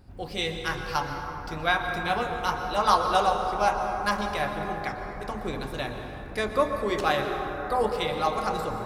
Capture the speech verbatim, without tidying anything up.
โอเคอ่ะทำถึงแม้ถึงแม้ว่าอ่ะแล้วเราแล้วเราคิดว่าหน้าที่แกเป็นผู้กำกับไม่ต้องคุยกับนักแสดงแกก็คุยไปก็โอเคเราก็ทำในส่วน